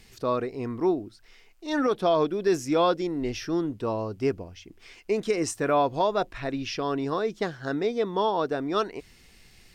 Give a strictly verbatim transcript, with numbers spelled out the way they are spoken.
گفتار امروز این رو تا حدود زیادی نشون داده باشیم، اینکه اضطراب‌ها و پریشانی‌هایی که همه ما آدمیان